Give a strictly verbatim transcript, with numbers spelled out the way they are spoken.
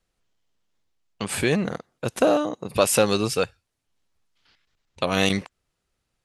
No fim, até para a cima do Zé. Também